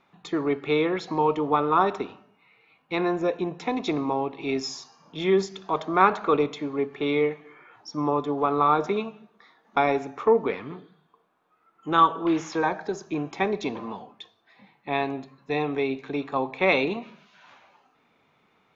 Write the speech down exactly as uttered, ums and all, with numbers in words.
to repairs mode when lighting, and the intelligent mode is used automatically to repair the module when lighting by the program. Now we select the intelligent mode and then we click OK.